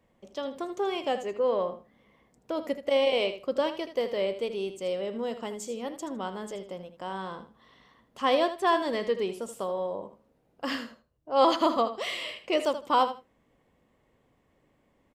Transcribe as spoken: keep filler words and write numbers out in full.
좀 통통해가지고 또 그때 고등학교 때도 애들이 이제 외모에 관심이 한창 많아질 때니까 다이어트 하는 애들도 있었어. 어, 그래서 밥,